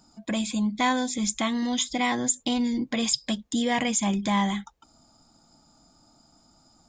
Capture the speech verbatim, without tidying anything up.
presentados están mostrados en perspectiva resaltada.